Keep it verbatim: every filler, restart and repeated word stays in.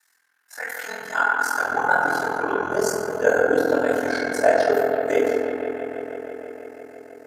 Seit vielen Jahren ist der monatliche Kolumnist in der österreichischen Zeitschrift Welt.